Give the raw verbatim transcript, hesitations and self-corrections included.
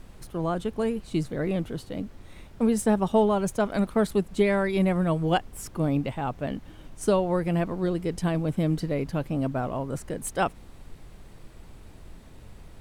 Astrologically, she's very interesting. And we just have a whole lot of stuff. And, of course, with J R, you never know what's going to happen. So we're going to have a really good time with him today talking about all this good stuff.